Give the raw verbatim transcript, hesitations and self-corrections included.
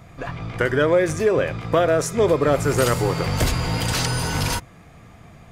Да. Так давай сделаем. Пора снова браться за работу.